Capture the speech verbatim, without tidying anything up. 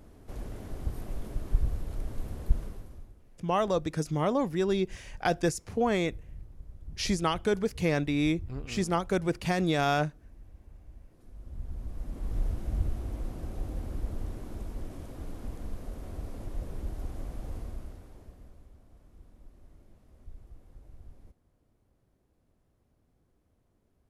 Marlo, because Marlo really, at this point, she's not good with Candy. Mm-mm. She's not good with Kenya.